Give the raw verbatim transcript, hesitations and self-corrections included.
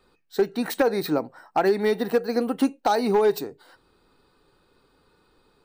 সেই টিক্সটা দিয়েছিলাম, আর এই মেয়েটির ক্ষেত্রে কিন্তু ঠিক তাই হয়েছে।